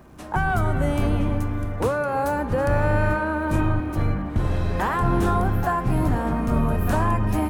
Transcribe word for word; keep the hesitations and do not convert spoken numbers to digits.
Oh, they were done. I don't know if I can, I don't know if I can.